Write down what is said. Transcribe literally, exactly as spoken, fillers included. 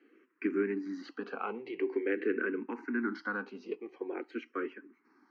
Gewöhnen Sie sich bitte an, die Dokumente in einem offenen und standardisierten Format zu speichern.